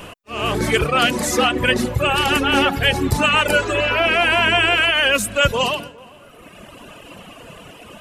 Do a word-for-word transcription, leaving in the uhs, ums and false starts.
Tierra ensangrentada en tardes de dolor.